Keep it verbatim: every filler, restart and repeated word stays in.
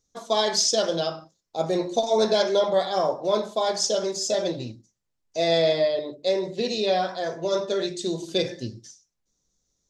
five seven up. I've been calling that number out, one five seven seventy, and NVIDIA at one thirty-two fifty.